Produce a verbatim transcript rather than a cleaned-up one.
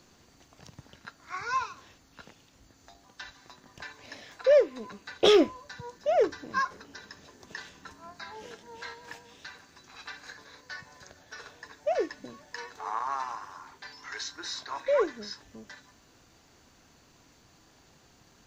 Ah, Christmas stockings.